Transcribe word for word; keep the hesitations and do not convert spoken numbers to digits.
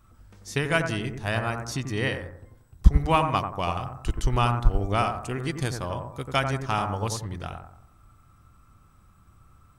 세 가지 다양한 치즈에 풍부한 맛과 두툼한 도우가 쫄깃해서 끝까지 다 먹었습니다.